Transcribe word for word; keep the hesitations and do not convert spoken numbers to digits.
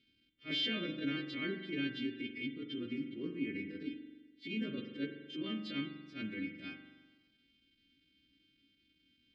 ஹர்ஷவர்தனா சாளுக்கிய ராஜ்யத்தை கைப்பற்றுவதில் தோல்வியடைந்ததை சீன பக்தர் சுவான்சாங் சான்றளித்தார்.